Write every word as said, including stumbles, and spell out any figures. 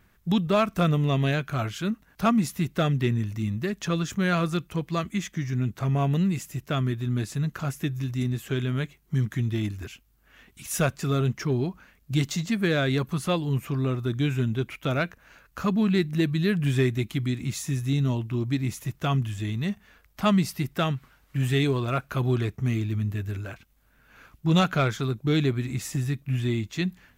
Bu dar tanımlamaya karşın tam istihdam denildiğinde çalışmaya hazır toplam iş gücünün tamamının istihdam edilmesinin kastedildiğini söylemek mümkün değildir. İktisatçıların çoğu geçici veya yapısal unsurları da göz önünde tutarak kabul edilebilir düzeydeki bir işsizliğin olduğu bir istihdam düzeyini tam istihdam düzeyi olarak kabul etme eğilimindedirler. Buna karşılık böyle bir işsizlik düzeyi için